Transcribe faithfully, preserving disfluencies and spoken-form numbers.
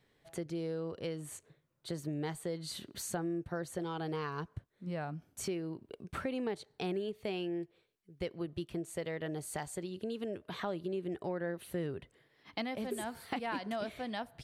to do is just message some person on an app yeah. to pretty much anything that would be considered a necessity. You can even, hell, you can even order food. And if it's enough, like, yeah, no, if enough